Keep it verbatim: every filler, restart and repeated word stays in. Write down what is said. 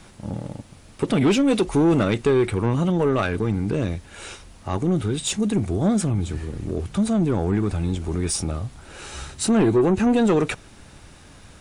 어, 보통 요즘에도 그 나이대에 결혼하는 걸로 알고 있는데 아구는 도대체 친구들이 뭐 하는 사람이죠? 뭐 어떤 사람들이랑 어울리고 다니는지 모르겠으나 스물일곱은 평균적으로